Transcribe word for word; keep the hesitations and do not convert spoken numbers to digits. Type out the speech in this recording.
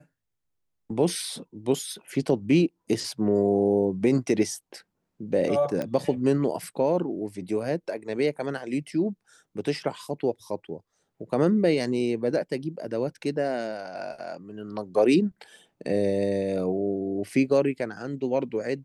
بص بص في تطبيق اسمه بنترست، بقيت اه. باخد منه افكار وفيديوهات اجنبيه كمان على اليوتيوب، بتشرح خطوه بخطوه. وكمان ب- يعني بدات اجيب ادوات كده من النجارين. آه، وفي جاري كان عنده برضو عدة